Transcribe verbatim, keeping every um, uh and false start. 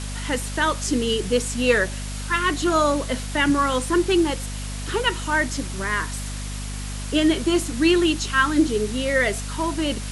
has felt to me this year fragile, ephemeral, something that's kind of hard to grasp. In this really challenging year, as COVID